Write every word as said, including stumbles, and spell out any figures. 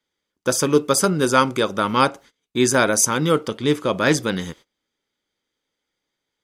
تسلط پسند نظام کے اقدامات ایذا رسانی اور تکلیف کا باعث بنے ہیں۔